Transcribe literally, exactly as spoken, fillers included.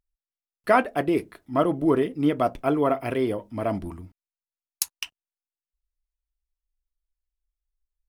Kad adek mar obuore nie bath aluora ariyo marambulu.